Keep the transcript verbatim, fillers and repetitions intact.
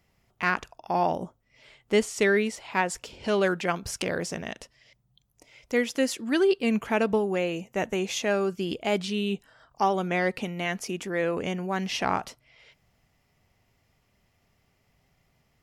at all. This series has killer jump scares in it. There's this really incredible way that they show the edgy, all-American Nancy Drew in one shot.